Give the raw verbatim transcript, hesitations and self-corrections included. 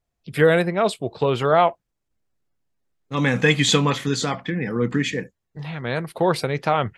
if you hear anything else, we'll close her out. Oh, man, thank you so much for this opportunity. I really appreciate it. Yeah, man, of course, anytime.